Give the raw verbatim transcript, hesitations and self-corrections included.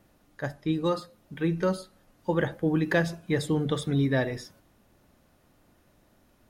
Castigos, ritos, obras públicas y asuntos militares.